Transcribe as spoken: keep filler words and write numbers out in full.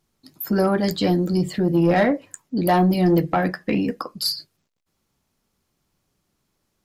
Float gently through the air, landing on the parked vehicles.